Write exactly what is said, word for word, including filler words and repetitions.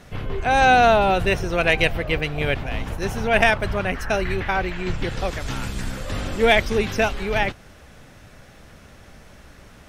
Oh, this is what I get for giving you advice. This is what happens when I tell you how to use your Pokemon. You actually tell you act.